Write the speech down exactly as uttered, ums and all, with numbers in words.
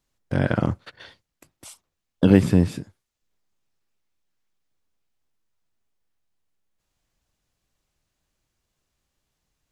Ja, ja, richtig.